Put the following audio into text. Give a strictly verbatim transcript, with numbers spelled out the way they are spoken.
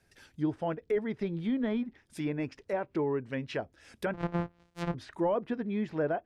You'll find everything you need for your next outdoor adventure. Don't subscribe to the newsletter